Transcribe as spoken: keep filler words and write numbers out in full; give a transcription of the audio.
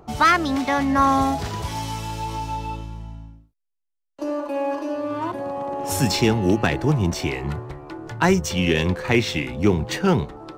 发明的呢？四千五百多年前，埃及人开始用秤